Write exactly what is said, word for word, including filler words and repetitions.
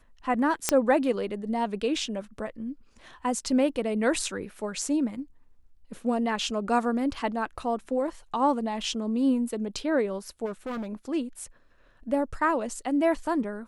had not so regulated the navigation of Britain as to make it a nursery for seamen, if one national government had not called forth all the national means and materials for forming fleets, their prowess and their thunder